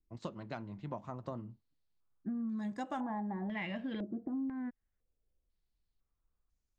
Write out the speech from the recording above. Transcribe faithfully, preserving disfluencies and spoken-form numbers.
ของสดเหมือนกันอย่างที่บอกข้างต้นอืมมันก็ประมาณนั้นแหละก็คือเราก็ต้อง